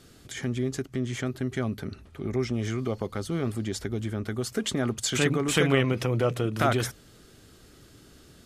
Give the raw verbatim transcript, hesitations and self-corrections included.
w tysiąc dziewięćset pięćdziesiątym piątym. Tu różnie źródła pokazują dwudziestego dziewiątego stycznia lub trzeciego lutego. Przejmujemy tę datę dwudziestego. Tak.